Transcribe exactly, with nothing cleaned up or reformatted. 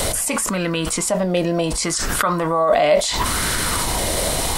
six millimeters, seven millimeters from the raw edge.